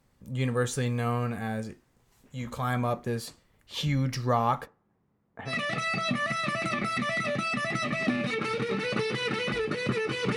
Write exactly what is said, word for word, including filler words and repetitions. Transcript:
universally known as you climb up this huge rock.